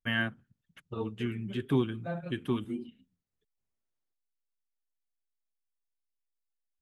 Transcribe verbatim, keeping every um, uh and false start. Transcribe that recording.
né? Tipo, de, de tudo, de tudo.